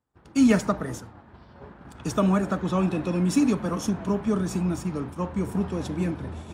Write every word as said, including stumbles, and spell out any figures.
y ya está presa. Esta mujer está acusada de intento de homicidio, pero su propio recién nacido, el propio fruto de su vientre,